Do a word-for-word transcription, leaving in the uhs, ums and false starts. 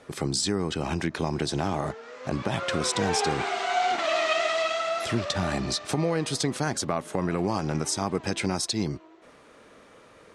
from zero to one hundred kilometers an hour and back to a standstill three times. For more interesting facts about Formula One and the Sauber Petronas team,